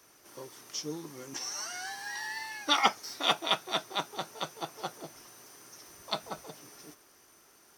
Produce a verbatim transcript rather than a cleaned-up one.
of children.